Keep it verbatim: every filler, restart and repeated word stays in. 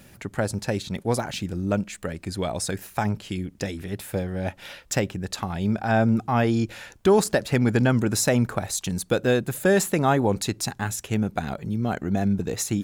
to presentation. It was actually the lunch break as well. So thank you, David, for uh, taking the time. Um, I doorstepped him with a number of the same questions, but the, the first thing I wanted to ask him about, and you might remember this, he,